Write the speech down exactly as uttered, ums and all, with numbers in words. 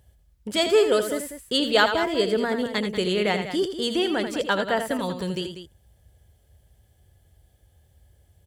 Jerry roses ఈ వ్యాపార యజమాని అని తెలియడానికి ఇదే మంచి అవకాశం అవుతుంది.